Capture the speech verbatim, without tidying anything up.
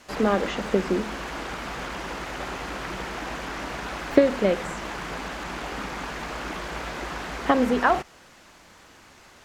Magische für sie. Filflex. Haben Sie auch